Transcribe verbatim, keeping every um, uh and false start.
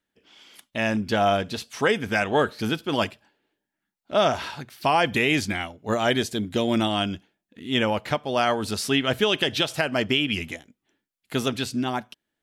and uh, just pray that that works. Because it's been like, uh, like five days now where I just am going on, you know, a couple hours of sleep. I feel like I just had my baby again because I'm just not